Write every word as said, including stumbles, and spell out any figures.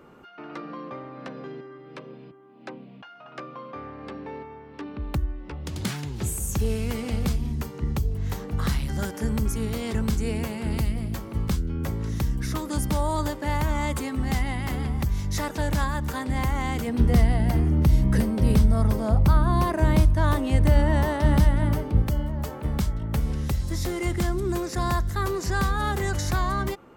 Сен айлы түндерімде жұлдыз болып әдемі жарқыратқан әлемді, күндей нұрлы арай таң еді. Жүрегімнің жаққан жарық шам